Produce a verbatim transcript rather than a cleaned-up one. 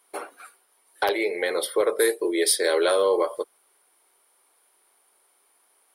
Alguien menos fuerte hubiese hablado bajo